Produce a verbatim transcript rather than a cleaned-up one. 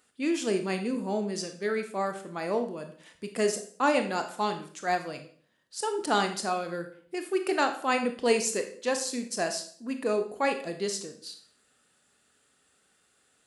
Usually my new home isn't very far from my old one because I am not fond of traveling. Sometimes, however, if we cannot find a place that just suits us, we go quite a distance.